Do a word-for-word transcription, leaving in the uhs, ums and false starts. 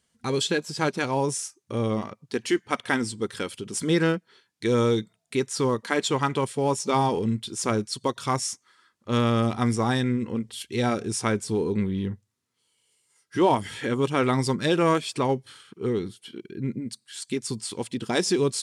Aber es stellt sich halt heraus, äh, der Typ hat keine Superkräfte. Das Mädel äh, geht zur Kaicho Hunter Force da und ist halt super krass äh, am Sein und er ist halt so irgendwie, ja, er wird halt langsam älter. Ich glaube, äh, es geht so auf die dreißiger